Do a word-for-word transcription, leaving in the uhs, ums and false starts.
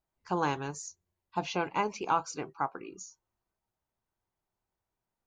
calamus have shown antioxidant properties.